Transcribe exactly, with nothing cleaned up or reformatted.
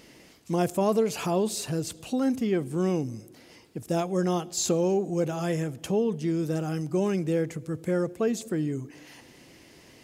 My Father's house has plenty of room. If that were not so, would I have told you that I'm going there to prepare a place for you?